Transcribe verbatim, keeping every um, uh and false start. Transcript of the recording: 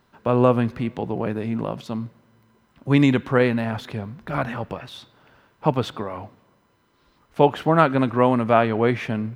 by loving people the way that He loves them. We need to pray and ask Him, God, help us. Help us grow. Folks, we're not going to grow in evaluation